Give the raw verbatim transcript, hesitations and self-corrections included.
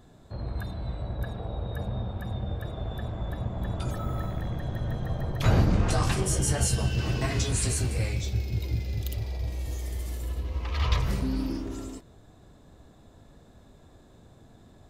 Docking successful. Engines disengaged.